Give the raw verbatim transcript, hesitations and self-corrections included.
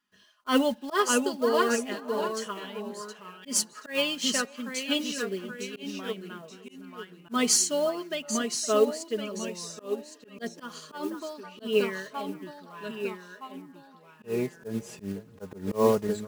I will bless I will the Lord at all times. His praise shall continually be in my mouth. My soul makes my boast in the Lord. Let the humble hear and be glad. Taste and see that the Lord is